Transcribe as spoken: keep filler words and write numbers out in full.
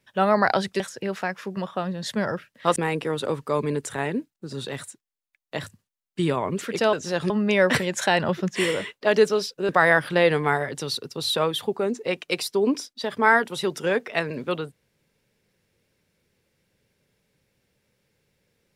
langer. Maar als ik echt heel vaak voel ik me gewoon zo'n smurf. Had mij een keer was overkomen in de trein. Dat was echt, echt beyond. Vertel het echt nog meer van je treinavonturen. Nou, dit was een paar jaar geleden, maar het was, het was zo schokkend. Ik, ik stond, zeg maar, het was heel druk en wilde